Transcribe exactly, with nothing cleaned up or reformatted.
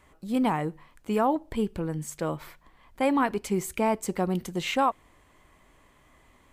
You know, the old people and stuff. They might be too scared to go into the shop.